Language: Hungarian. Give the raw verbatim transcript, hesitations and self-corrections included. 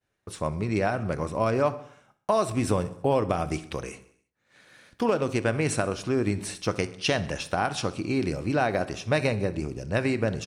nyolcvan milliárd, meg az alja, az bizony Orbán Viktoré. Tulajdonképpen Mészáros Lőrinc csak egy csendes társ, aki éli a világát, és megengedi, hogy a nevében és